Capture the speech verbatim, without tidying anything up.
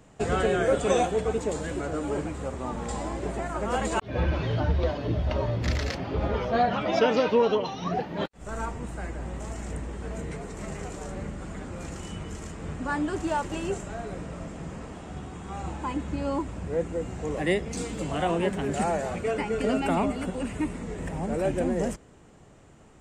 Sir sir थोड़ा थोड़ा sir आप उस side one look here please thank you. अरे तुम्हारा हो गया थैंक यू। कहाँ